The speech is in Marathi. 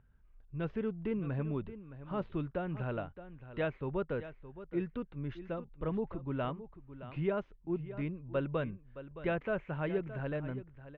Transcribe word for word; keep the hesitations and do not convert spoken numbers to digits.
नसीरुद्दीन महमूद हा सुलतान झाला, त्यासोबतच इल्तुतमिशचा प्रमुख गुलाम घियास उद दीन बलबन त्याचा सहाय्यक झाल्यानंतर